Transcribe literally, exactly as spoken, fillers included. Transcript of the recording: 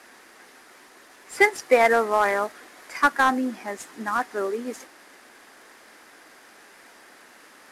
Since Battle Royale, Takami has not released